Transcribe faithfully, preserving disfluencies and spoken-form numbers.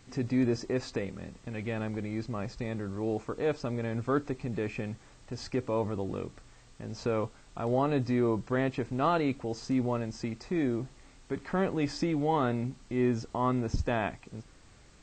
to do this if statement. And again, I'm going to use my standard rule for ifs. I'm going to invert the condition to skip over the loop. And so I want to do a branch if not equals C one and C two, but currently C one is on the stack.